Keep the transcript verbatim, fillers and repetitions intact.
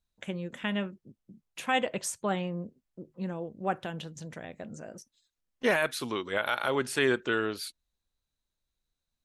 can you kind of try to explain, you know, what Dungeons and Dragons is? Yeah, absolutely. I, I would say that there's